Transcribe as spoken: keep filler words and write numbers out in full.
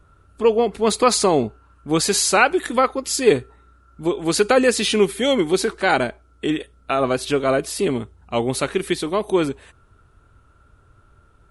por alguma por uma situação. Você sabe o que vai acontecer. Você tá ali assistindo o filme, você, cara, ele, ela vai se jogar lá de cima. Algum sacrifício, alguma coisa.